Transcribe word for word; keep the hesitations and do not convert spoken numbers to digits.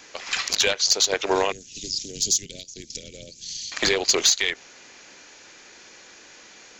Jackson's such a heck of a run. He's, you know, he's such a good athlete that uh, he's able to escape.